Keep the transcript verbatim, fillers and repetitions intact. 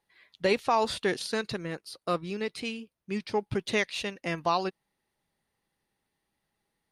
They fostered sentiments of unity, mutual protection, and volunteerism.